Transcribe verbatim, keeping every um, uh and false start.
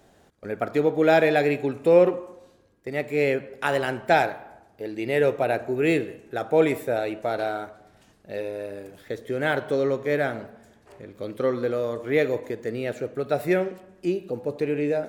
Con el Partido Popular, el agricultor tenía que adelantar el dinero para cubrir la póliza y para eh, gestionar todo lo que eran el control de los riesgos que tenía su explotación, y con posterioridad